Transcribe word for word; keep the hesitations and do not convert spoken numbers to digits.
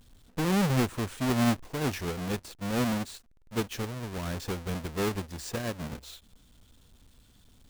Blame her for feeling pleasure amidst moments that should otherwise have been devoted to sadness.